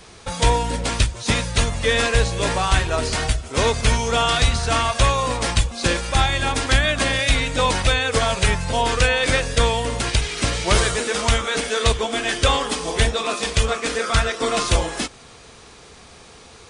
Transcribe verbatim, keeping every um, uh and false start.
Si tú quieres lo bailas, locura y sabor. Se baila meneíto, pero al ritmo reggaetón. Mueve que te mueves de loco menetón, moviendo la cintura que te baila el corazón.